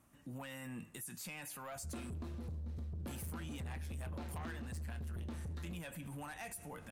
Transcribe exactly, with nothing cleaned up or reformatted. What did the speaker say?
when it's a chance for us to be free and actually have a part in this country, then you have people who want to export